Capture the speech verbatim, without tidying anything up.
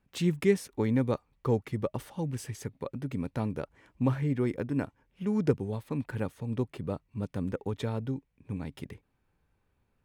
Chief guest ꯑꯣꯏꯅꯕ ꯀꯧꯈꯤꯕ ꯑꯐꯥꯎꯕ ꯁꯩꯁꯛꯄ ꯑꯗꯨꯒꯤ ꯃꯇꯥꯡꯗ ꯃꯍꯩꯔꯣꯏ ꯑꯗꯨꯅ ꯂꯨꯗꯕ ꯋꯥꯐꯝ ꯈꯔ ꯐꯣꯡꯗꯣꯛꯈꯤꯕ ꯃꯇꯝꯗ ꯑꯣꯖꯥ ꯑꯗꯨ ꯅꯨꯡꯉꯥꯏꯈꯤꯗꯦ꯫